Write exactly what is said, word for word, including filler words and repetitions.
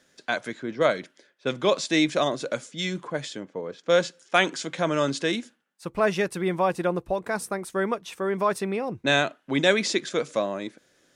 at Vicarage Road. So I've got Steve to answer a few questions for us. First, thanks for coming on, Steve. It's a pleasure to be invited on the podcast. Thanks very much for inviting me on. Now, we know he's six foot five.